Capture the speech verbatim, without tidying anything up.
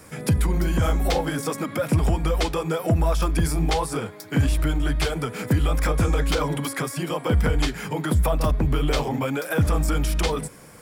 Die tun mir ja im Ohr weh, ist das ne Battle-Runde oder ne Hommage an diesen Morse? Ich bin Legende, wie Landkartellerklärung. Du bist Kassierer bei Penny und gibst Pfanddatenbelehrung. Meine Eltern sind stolz,